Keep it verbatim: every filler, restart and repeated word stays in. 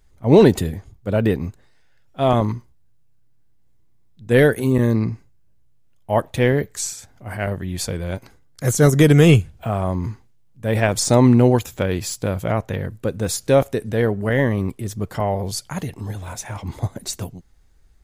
I wanted to, but I didn't. Um, they're in Arc'teryx, or however you say that. That sounds good to me. Um, they have some North Face stuff out there, but the stuff that they're wearing is because I didn't realize how much the